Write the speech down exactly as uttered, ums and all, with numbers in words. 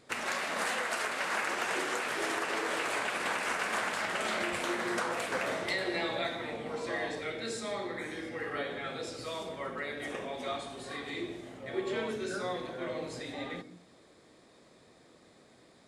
And now back on a more serious note, this song we're going to do for you right now, this is off of our brand new All Gospel C D, and we chose this song to put on the C D.